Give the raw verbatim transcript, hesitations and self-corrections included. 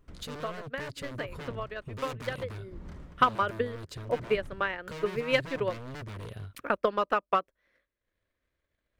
tjugotalet med Lisa X så var det att vi började i Hammarby och det som har hänt. Och vi vet ju då att de har tappat